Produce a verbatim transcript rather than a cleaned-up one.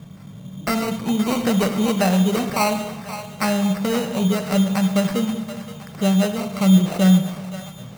And it's easy to get hit by a hidden car and incur an unforeseen traffic conditions.